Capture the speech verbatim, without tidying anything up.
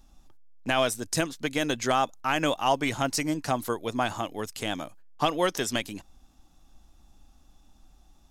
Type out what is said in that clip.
Now, as the temps begin to drop, I know I'll be hunting in comfort with my Huntworth camo. Huntworth is making